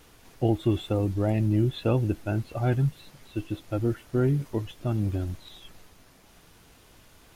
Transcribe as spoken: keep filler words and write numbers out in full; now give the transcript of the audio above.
Also sell brand new self-defense items such as pepper spray or stun guns.